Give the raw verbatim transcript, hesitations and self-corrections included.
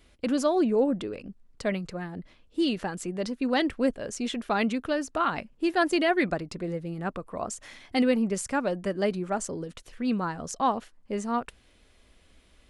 It was all your doing." Turning to Anne, "He fancied that if you went with us he should find you close by. He fancied everybody to be living in Uppercross, and when he discovered that Lady Russell lived three miles off, his heart